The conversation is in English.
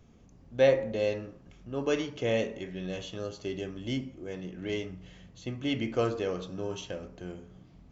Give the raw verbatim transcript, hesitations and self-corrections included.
back then nobody cared if the National Stadium leaked when IT rained simply because there was no shelter